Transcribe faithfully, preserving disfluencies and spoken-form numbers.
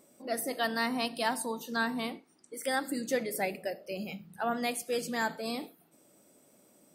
कैसे करना है, क्या सोचना है, इसके ना फ्यूचर डिसाइड करते हैं। अब हम नेक्स्ट पेज में आते हैं।